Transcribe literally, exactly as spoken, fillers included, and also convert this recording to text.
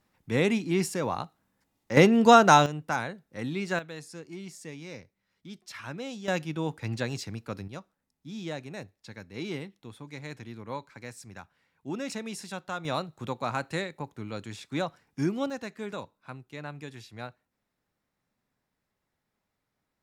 메리 일 세와 앤과 낳은 딸 엘리자베스 일 세의 이 자매 이야기도 굉장히 재밌거든요. 이 이야기는 제가 내일 또 소개해 드리도록 하겠습니다. 오늘 재미있으셨다면 구독과 하트 꼭 눌러주시고요. 응원의 댓글도 함께 남겨주시면